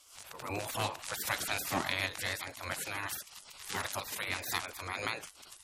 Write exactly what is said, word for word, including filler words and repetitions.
The removal restrictions for A L Js and Commissioners, Article three and seventh Amendment,